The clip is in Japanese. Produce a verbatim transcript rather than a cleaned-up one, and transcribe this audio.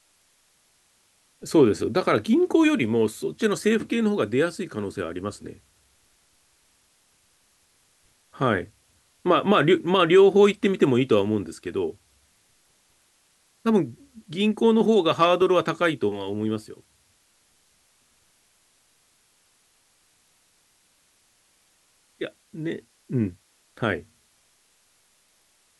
そうです。だから銀行よりもそっちの政府系の方が出やすい可能性はありますね。はい。まあまあ、りょまあ、両方行ってみてもいいとは思うんですけど、多分銀行の方がハードルは高いとは思いますよ。いや、ね、うん。はい。